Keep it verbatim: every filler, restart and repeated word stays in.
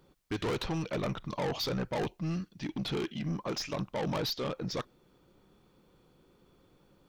Bedeutung erlangten auch seine Bauten, die unter ihm als Landbaumeister entsagten.